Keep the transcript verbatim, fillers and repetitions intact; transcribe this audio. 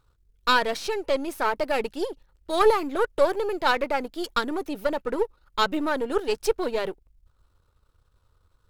ఆ Russian tennis ఆటగాడికి పోలాండ్లో tournament ఆడటానికి అనుమతి ఇవ్వనప్పుడు అభిమానులు రెచ్చిపోయారు.